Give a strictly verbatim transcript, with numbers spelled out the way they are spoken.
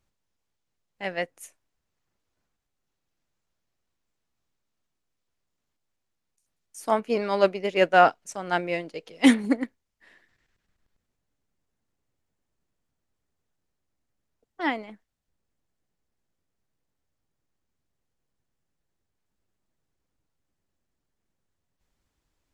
Evet. Son film olabilir ya da sondan bir önceki. Yani.